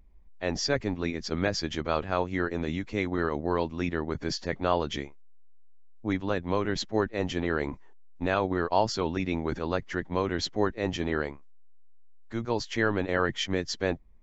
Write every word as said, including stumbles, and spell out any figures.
And secondly, it's a message about how here in the U K we're a world leader with this technology. We've led motorsport engineering, now we're also leading with electric motorsport engineering. Google's chairman Eric Schmidt spent